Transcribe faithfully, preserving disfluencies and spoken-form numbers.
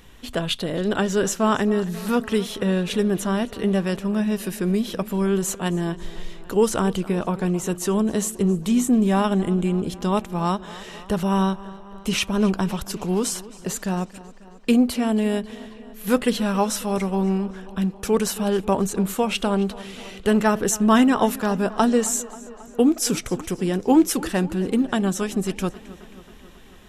darstellen. Also es war eine wirklich äh, schlimme Zeit in der Welthungerhilfe für mich, obwohl es eine großartige Organisation ist. In diesen Jahren, in denen ich dort war, da war die Spannung einfach zu groß. Es gab interne wirkliche Herausforderungen, ein Todesfall bei uns im Vorstand. Dann gab es meine Aufgabe, alles umzustrukturieren, umzukrempeln in einer solchen Situation.